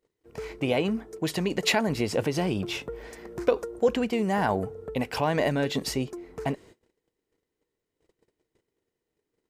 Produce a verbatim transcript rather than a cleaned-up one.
The aim was to meet the challenges of his age. But what do we do now in a climate emergency